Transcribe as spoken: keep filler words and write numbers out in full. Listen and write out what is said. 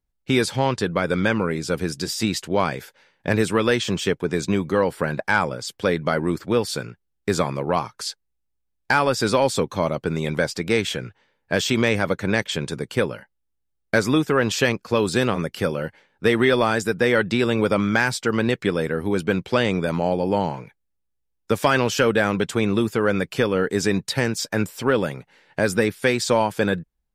He is haunted by the memories of his deceased wife, and his relationship with his new girlfriend, Alice, played by Ruth Wilson, is on the rocks. Alice is also caught up in the investigation, as she may have a connection to the killer. As Luther and Schenk close in on the killer, they realize that they are dealing with a master manipulator who has been playing them all along. The final showdown between Luther and the killer is intense and thrilling as they face off in a